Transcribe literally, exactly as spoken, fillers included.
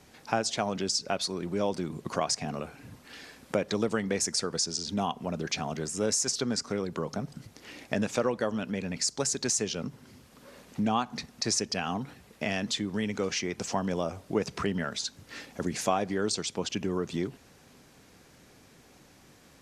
Has challenges, absolutely. We all do across Canada. But delivering basic services is not one of their challenges. The system is clearly broken, and the federal government made an explicit decision not to sit down and to renegotiate the formula with premiers. Every five years, they're supposed to do a review.